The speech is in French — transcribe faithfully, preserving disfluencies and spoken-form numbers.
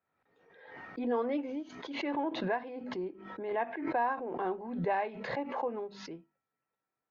Il en existe différentes variétés, mais la plupart ont un goût d'ail très prononcé.